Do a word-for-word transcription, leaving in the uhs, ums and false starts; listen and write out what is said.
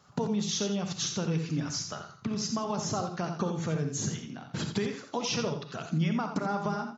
pomieszczenia w czterech miastach, plus mała salka konferencyjna. W tych ośrodkach nie ma prawa